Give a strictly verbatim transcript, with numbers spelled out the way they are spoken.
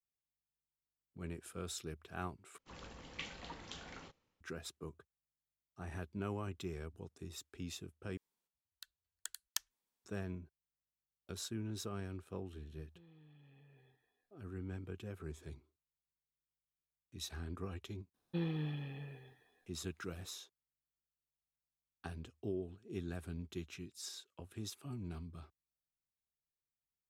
When it first slipped out from the address book, I had no idea what this piece of paper. Then, as soon as I unfolded it, I remembered everything. His handwriting, his address, and all eleven digits of his phone number.